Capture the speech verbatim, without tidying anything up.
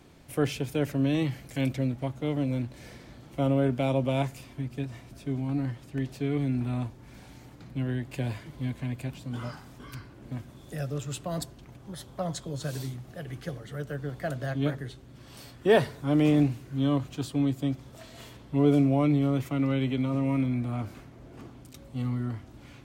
First shift there for me, kind of turned the puck over and then found a way to battle back, make it two one or three two, and uh, never ca- you know, kind of catch them. But, yeah. yeah, those response response goals had to be had to be killers, right? They're kind of backbreakers. Yeah. yeah, I mean, you know, just when we think more than one, you know, they find a way to get another one, and uh, you know, we were